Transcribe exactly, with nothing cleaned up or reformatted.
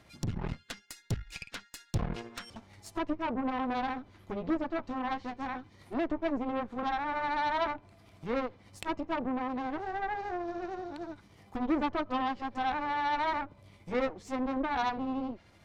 Sitaki kabulana, kuigiza toto washaka, letu penzi liwe furaha. Hey, sitaki kabulana, kuigiza toto washaka, hey, usende mbali.